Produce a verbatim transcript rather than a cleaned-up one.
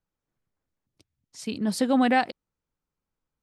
Sí, no sé cómo era